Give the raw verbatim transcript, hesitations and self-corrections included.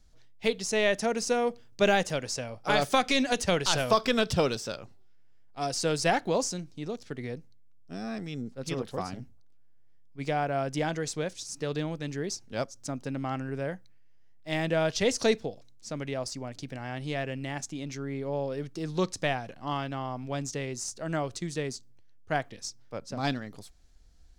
Hate to say I told her so, but I told her so. Uh, I fucking a told her so. I fucking a told her so. Uh, so Zach Wilson, he looked pretty good. Uh, I mean, That's he looked fine. Him. We got uh, DeAndre Swift, still dealing with injuries. Yep. Something to monitor there. And uh, Chase Claypool, somebody else you want to keep an eye on. He had a nasty injury. Oh, it, it looked bad on um, Wednesday's, or no, Tuesday's practice. But so. minor ankles.